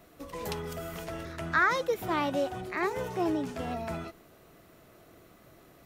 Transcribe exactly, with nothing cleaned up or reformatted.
I decided I'm gonna get